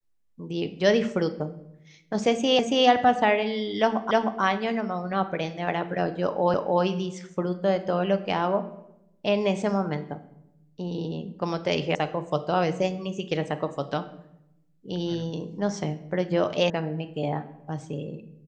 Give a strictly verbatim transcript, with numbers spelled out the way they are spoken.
Di- Yo disfruto. No sé si, si al pasar el- los, los años nomás uno aprende, ¿verdad? Pero yo hoy, hoy disfruto de todo lo que hago en ese momento. Y como te dije, saco foto, a veces ni siquiera saco foto. Claro. Y no sé, pero yo es que a mí me queda así.